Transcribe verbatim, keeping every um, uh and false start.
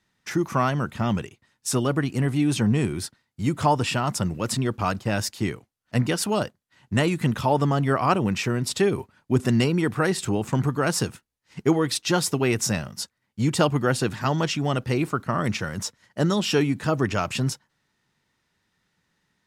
True crime or comedy, celebrity interviews or news, you call the shots on what's in your podcast queue. And guess what? Now you can call them on your auto insurance too with the Name Your Price tool from Progressive. It works just the way it sounds. You tell Progressive how much you want to pay for car insurance, and they'll show you coverage options.